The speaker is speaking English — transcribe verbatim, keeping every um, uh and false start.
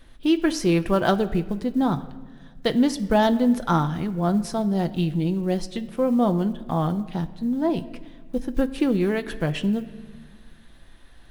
He perceived what other people did not, that Miss Brandon's eye once on that evening rested for a moment on Captain Lake, with a peculiar expression of